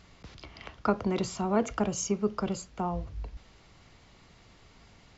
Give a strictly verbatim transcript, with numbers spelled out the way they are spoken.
как нарисовать красивый кристалл